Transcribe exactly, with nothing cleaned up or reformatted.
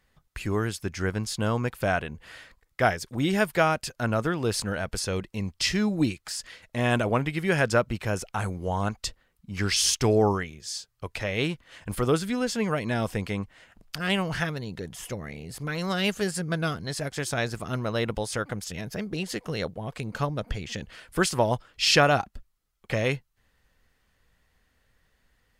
Pure as the driven snow, McFadden. Guys, we have got another listener episode in two weeks, and I wanted to give you a heads up because I want your stories, okay? And for those of you listening right now thinking, I don't have any good stories. My life is a monotonous exercise of unrelatable circumstance. I'm basically a walking coma patient. First of all, shut up, okay?